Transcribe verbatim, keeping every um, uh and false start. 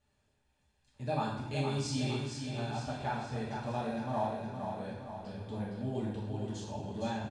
E davanti Enesiri, attaccante titolare del Marocco, giocatore molto molto scomodo, eh.